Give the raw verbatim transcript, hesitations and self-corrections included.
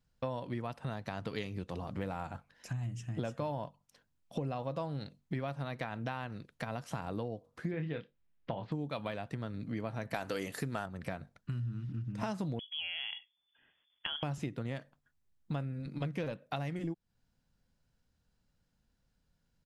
ก็วิวัฒนาการตัวเองอยู่ตลอดเวลาใช่ใช่ใช่แล้วก็คนเราก็ต้องวิวัฒนาการด้านการรักษาโรคเพื่อที่จะต่อสู้กับไวรัสที่มันวิวัฒนาการตัวเองขึ้นมาเหมือนกันอือฮึอือฮึถ้าสมมติปรสิตตัวเนี้ยมันมันเกิดอะไรไม่รู้